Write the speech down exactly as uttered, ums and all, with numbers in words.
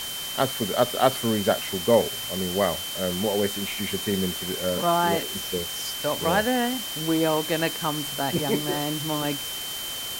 As for the, as, as for his actual goal, I mean, wow, um, what a way to introduce your team into the... Uh, right, into, Stop yeah. right there. We are going to come to that, young man. My